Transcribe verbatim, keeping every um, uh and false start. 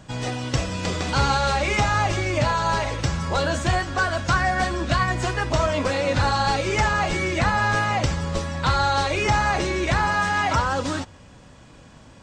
Aye, aye, aye. Wanna sit by the fire and glance at the pouring rain. Aye, aye, aye. Aye, aye, aye. I would